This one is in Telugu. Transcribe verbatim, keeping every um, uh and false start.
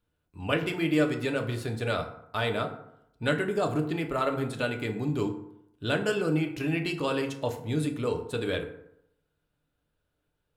మల్టీమీడియా విద్యను అభ్యసించిన ఆయన నటుడిగా వృత్తిని ప్రారంభించడానికి ముందు లండన్లోని ట్రినిటీ కాలేజ్ ఆఫ్ మ్యూజిక్లో చదివారు.